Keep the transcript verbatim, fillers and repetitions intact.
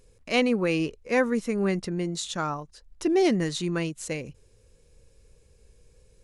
Anyway, everything went to Min's child. To Min, as you might say.